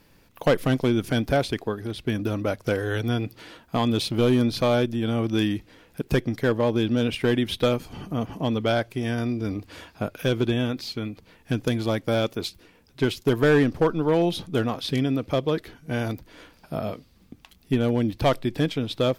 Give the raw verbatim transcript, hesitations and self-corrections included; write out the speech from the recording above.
quite frankly, the fantastic work that's being done back there. And then on the civilian side, you know, the taking care of all the administrative stuff uh, on the back end and uh, evidence and, and things like that. This just they're very important roles. They're not seen in the public. And, uh, you know, when you talk detention and stuff,